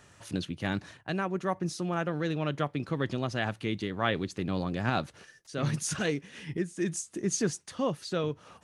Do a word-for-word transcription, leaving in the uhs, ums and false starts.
often as we can. And now we're dropping someone I don't really want to drop in coverage unless I have K J Wright, which they no longer have. So it's like, it's, it's, it's just tough. So